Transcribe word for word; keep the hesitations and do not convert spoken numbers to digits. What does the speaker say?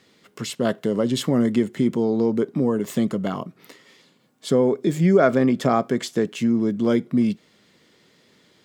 perspective. I just want to give people a little bit more to think about. So if you have any topics that you would like me